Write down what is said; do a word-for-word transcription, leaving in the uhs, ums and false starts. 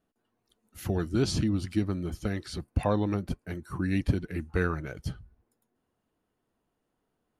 For this he was given the thanks of Parliament and created a baronet.